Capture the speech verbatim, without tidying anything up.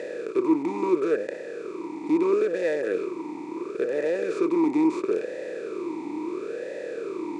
Against